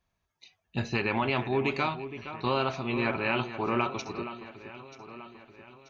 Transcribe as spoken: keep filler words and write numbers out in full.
En ceremonia pública, toda la familia real juró la Constitución.